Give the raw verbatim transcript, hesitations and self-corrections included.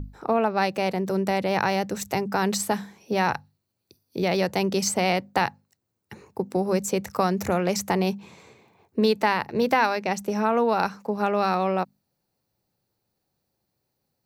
olla vaikeiden tunteiden ja ajatusten kanssa. Ja, ja jotenkin se, että kun puhuit siitä kontrollista, niin mitä, mitä oikeasti haluaa, kun haluaa olla